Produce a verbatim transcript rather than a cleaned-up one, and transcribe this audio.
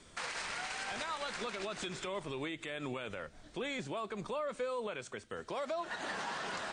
And now let's look at what's in store for the weekend weather. Please welcome Chlorophyll Lettuce Crisper. Chlorophyll?